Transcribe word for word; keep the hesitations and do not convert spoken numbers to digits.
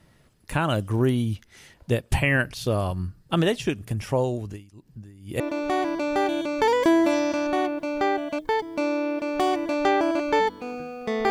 kind of agree that parents, um, I mean, they shouldn't control the the.